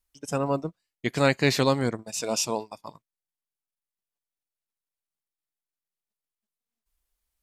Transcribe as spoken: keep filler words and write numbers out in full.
Bir de tanımadım. Yakın arkadaş olamıyorum mesela salonda falan.